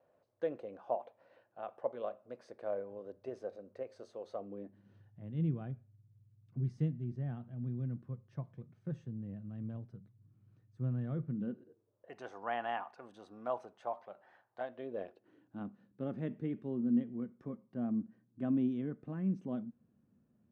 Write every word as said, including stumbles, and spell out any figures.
stinking hot, uh, probably like Mexico or the desert in Texas or somewhere. And anyway, we sent these out and we went and put chocolate fish in there and they melted. So when they opened it, it just ran out. It was just melted chocolate. Don't do that. Um, but I've had people in the network put um, gummy airplanes, like